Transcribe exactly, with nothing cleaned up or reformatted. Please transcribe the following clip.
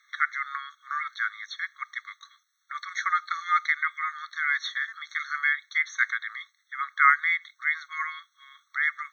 জন্য অনুরোধ জানিয়েছে কর্তৃপক্ষ। নতুন শনাক্ত হওয়া কেন্দ্রগুলোর মধ্যে রয়েছে মিকেলহামের কিডস একাডেমি এবং টার্নেট, গ্রিনসবরো ও ব্রেভরুক